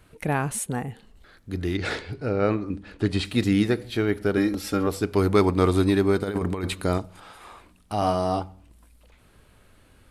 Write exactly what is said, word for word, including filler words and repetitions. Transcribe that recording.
Krásné. Kdy? To je těžký říct, tak člověk tady se vlastně pohybuje od narození, nebo je tady od malička. A